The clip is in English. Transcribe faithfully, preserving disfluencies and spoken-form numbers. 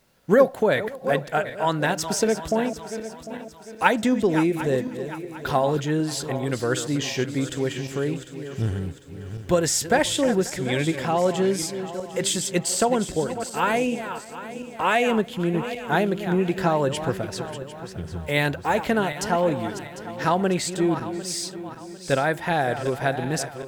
Real quick, I, I, on that specific point, I do believe that colleges and universities should be tuition-free, mm-hmm. but especially with community colleges, it's just it's so important. I I am a community I am a community college professor, mm-hmm. and I cannot tell you how many students that I've had who have had to miss